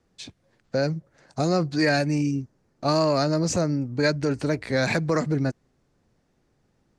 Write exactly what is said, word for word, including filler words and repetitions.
فاهم. انا ب- يعني اه انا مثلا بجد قلت لك احب اروح بالمزاج.